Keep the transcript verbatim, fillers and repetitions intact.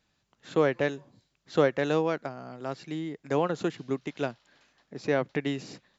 So I tell, so I tell her what. Uh, lastly, the one also she blue tick lah. I say after this.